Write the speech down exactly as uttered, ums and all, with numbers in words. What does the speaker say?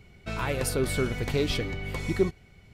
I S O certification. You can